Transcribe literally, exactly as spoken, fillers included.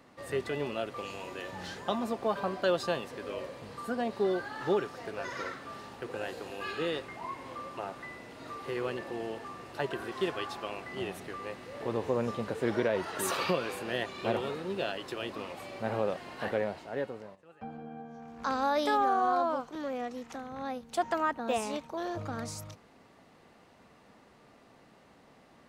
成長にもなると思うので、あんまそこは反対はしないんですけど、さすがにこう暴力ってなると良くないと思うんで、まあ平和にこう解決できれば一番いいですけどね。ほどほどに喧嘩するぐらいっていう。そうですね。ほどほどにが一番いいと思います。なるほど、わかりました。ありがとうございます。すいません。あーいいな、僕もやりたい。ちょっと待って。ラジコン貸して。